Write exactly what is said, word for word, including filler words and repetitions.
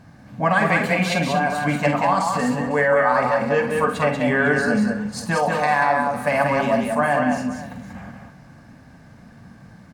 When I vacationed last week in Austin, where I had lived for ten years and still have family and friends,